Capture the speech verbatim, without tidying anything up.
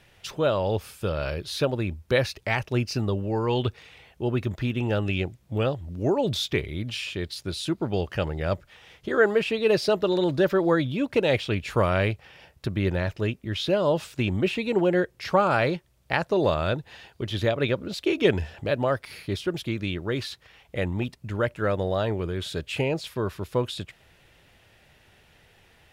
twelfth. Uh, some of the best athletes in the world will be competing on the, well, world stage. It's the Super Bowl coming up. Here in Michigan is something a little different where you can actually try to be an athlete yourself. The Michigan Winter Tri-Athlon, which is happening up in Muskegon. Mad Mark Yastrzemski, the race and meet director, on the line with us. A chance for, for folks to